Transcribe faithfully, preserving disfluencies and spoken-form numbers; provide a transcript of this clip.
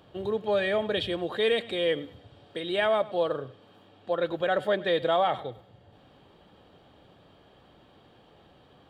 Un grupo de hombres y de mujeres que peleaba por, por recuperar fuentes de trabajo.